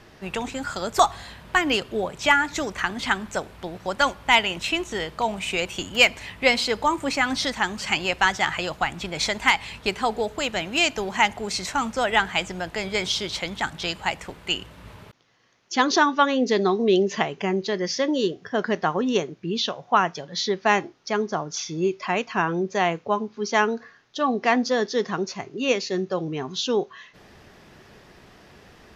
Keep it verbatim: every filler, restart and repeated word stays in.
与中心合作办理我家住糖厂走读活动，带领亲子共学体验，认识光复乡制糖产业发展还有环境的生态，也透过绘本阅读和故事创作，让孩子们更认识成长这一块土地。墙上放映着农民采甘蔗的身影，刻刻导演比手画脚的示范，将早期台糖在光复乡种甘蔗制糖产业生动描述。